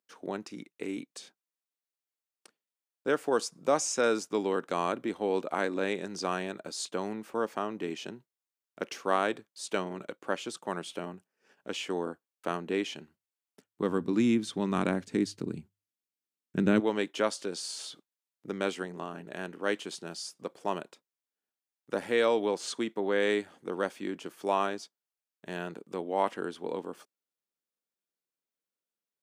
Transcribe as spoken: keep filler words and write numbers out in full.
twenty-eight. Therefore, thus says the Lord God, Behold, I lay in Zion a stone for a foundation, a tried stone, a precious cornerstone, a sure foundation. Whoever believes will not act hastily. And I will make justice the measuring line, and righteousness the plummet. The hail will sweep away the refuge of flies, and the waters will overflow.